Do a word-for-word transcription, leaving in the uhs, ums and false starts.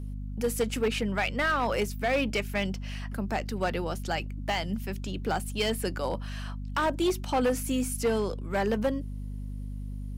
the situation right now is very different compared to what it was like then, fifty plus years ago. Are these policies still relevant?